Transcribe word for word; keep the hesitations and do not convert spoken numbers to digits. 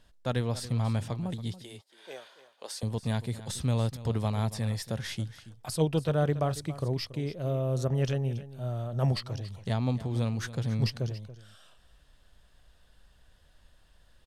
Tady vlastně máme fakt malí děti. Vlastně od nějakých osmi let po dvanáct je nejstarší. A jsou to teda rybářské kroužky uh, zaměřené uh, na muškaření? Já mám pouze na muškaření. muškaření.